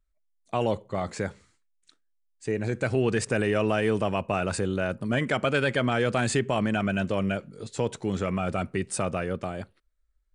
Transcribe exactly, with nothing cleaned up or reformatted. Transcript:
alokkaaksi ja siinä sitten huutisteli jollain iltavapailla silleen, että no menkääpä te tekemään jotain sipaa, minä menen tuonne sotkuun syömään jotain pizzaa tai jotain. Ja